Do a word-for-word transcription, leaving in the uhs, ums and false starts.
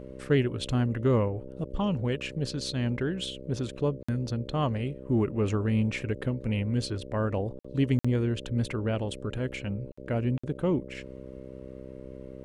afraid it was time to go, upon which Missus Sanders, Missus Clubkins, and Tommy, who it was arranged should accompany Missus Bartle, leaving the others to Mister Rattle's protection, got into the coach.